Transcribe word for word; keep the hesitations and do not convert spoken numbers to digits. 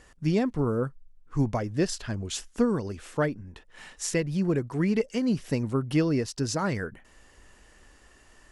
The emperor, who by this time was thoroughly frightened, said he would agree to anything Virgilius desired.